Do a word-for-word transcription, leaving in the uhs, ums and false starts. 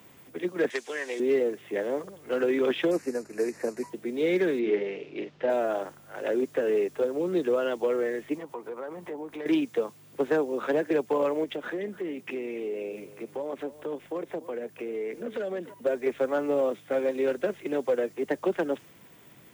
La película se pone en evidencia, ¿no? No lo digo yo, sino que lo dice Enrique Piñeiro y, eh, y está a la vista de todo el mundo y lo van a poder ver en el cine porque realmente es muy clarito. O sea, ojalá que lo pueda ver mucha gente y que, que podamos hacer todos fuerza para que, no solamente para que Fernando salga en libertad, sino para que estas cosas no